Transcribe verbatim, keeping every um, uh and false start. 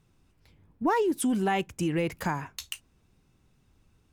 Why you too like the red car?